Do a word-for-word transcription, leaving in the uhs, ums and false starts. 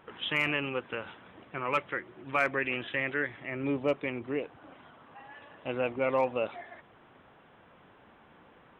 sanding with the, an electric vibrating sander and move up in grit as I've got all the